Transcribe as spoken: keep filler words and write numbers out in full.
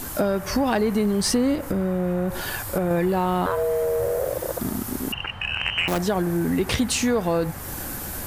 euh, pour aller dénoncer euh, euh, la, on va dire l'écriture